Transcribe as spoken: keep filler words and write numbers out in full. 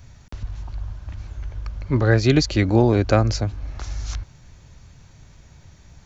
бразильские голые танцы